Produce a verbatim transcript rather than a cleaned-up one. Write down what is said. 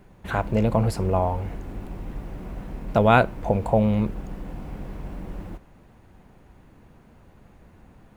ครับในเรื่องกองทุนสำรองแต่ว่าผมคง